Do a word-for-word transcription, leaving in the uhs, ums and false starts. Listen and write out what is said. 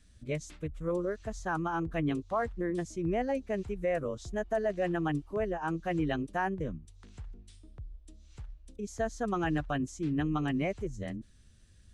guest patroller kasama ang kanyang partner na si Melay Cantiveros na talaga naman kwela ang kanilang tandem. Isa sa mga napansin ng mga netizen,